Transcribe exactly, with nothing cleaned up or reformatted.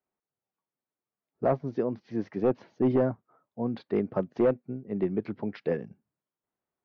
Lassen Sie uns dieses Gesetz sicher und den Patienten in den Mittelpunkt stellen.